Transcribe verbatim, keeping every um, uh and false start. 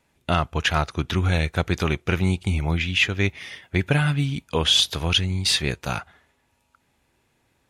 a počátku druhé kapitoly první knihy Mojžíšovy vypráví o stvoření světa.